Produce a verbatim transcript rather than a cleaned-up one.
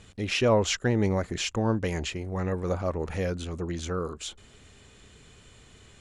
A shell screaming like a storm banshee went over the huddled heads of the reserves.